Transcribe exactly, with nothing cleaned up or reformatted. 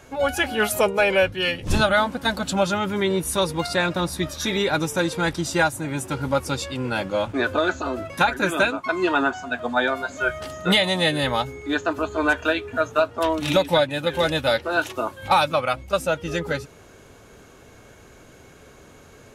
Uciekł już stąd najlepiej. Dzień dobry, ja mam pytanko, czy możemy wymienić sos, bo chciałem tam sweet chili, a dostaliśmy jakiś jasny, więc to chyba coś innego. Nie, to jest on. Tak, tak to jest ten? Tam nie ma napisanego majonezu. Nie, nie, nie, nie ma. Jest tam po prostu naklejka z datą i... Dokładnie, tak, dokładnie tak. To jest to. A, dobra, to sorki, dziękuję.